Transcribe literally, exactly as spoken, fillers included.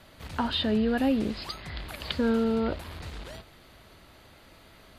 I'll show you what I used. So